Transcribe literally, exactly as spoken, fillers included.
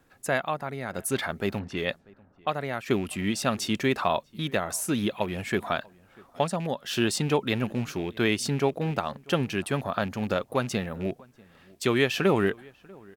在澳大利亚的资产被冻结，澳大利亚税务局向其追讨 一点四亿澳元税款。黄孝默是新州廉政公署对新州工党政治捐款案中的关键人物。九月十六日，